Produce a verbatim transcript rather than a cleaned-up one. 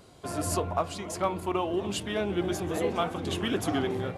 Es ist zum Abstiegskampf oder oben spielen. Wir müssen versuchen, einfach die Spiele zu gewinnen. Gell?